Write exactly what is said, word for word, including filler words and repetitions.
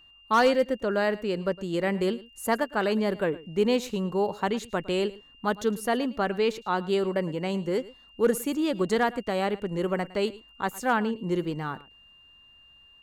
ஆயிரத்து தொள்ளாயிரத்து எண்பத்தி இரண்டில் சக கலைஞர்கள் தினேஷ் ஹிங்கோ, ஹரிஷ் பட்டேல் மற்றும் சலீம் பர்வேஸ் ஆகியோருடன் இணைந்து ஒரு சிறிய குஜராத்தி தயாரிப்பு நிறுவனத்தை அஸ்ரானி நிறுவினார்.